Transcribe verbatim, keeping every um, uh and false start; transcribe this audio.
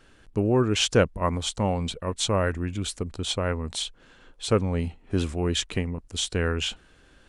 The warder's step on the stones outside reduced them to silence. Suddenly his voice came up the stairs.